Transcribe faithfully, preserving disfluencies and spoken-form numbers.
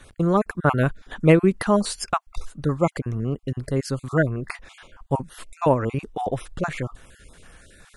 In like manner, may we cast up the reckoning in case of rank, of glory, or of pleasure.